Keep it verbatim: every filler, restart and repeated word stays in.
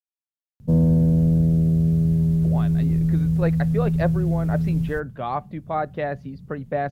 One, because it's like I feel like everyone I've seen Jared Goff do podcasts. He's pretty fast.